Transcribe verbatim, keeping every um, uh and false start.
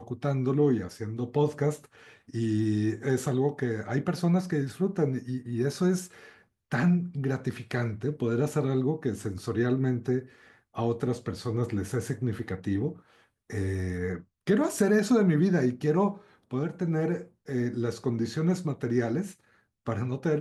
locutándolo y haciendo podcast, y es algo que hay personas que disfrutan, y, y eso es tan gratificante, poder hacer algo que sensorialmente a otras personas les es significativo. Eh, quiero hacer eso de mi vida y quiero poder tener eh, las condiciones materiales para no tener